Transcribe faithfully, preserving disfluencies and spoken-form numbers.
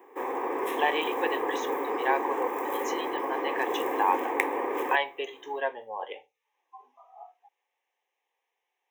La reliquia del presunto miracolo venne inserita in una teca argentata, a imperitura memoria.